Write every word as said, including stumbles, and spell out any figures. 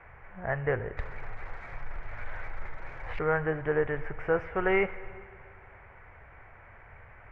and delete. Student is deleted successfully.